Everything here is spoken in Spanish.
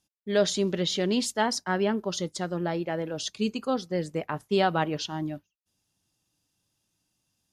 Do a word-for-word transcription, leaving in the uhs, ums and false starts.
Los impresionistas habían cosechado la ira de los críticos desde hacía varios años.